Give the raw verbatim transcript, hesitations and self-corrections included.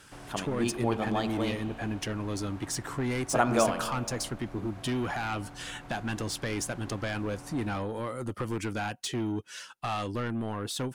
towards week, more independent than media, independent journalism, because it creates at least a context for people who do have that mental space, that mental bandwidth, you know, or the privilege of that to uh, learn more. So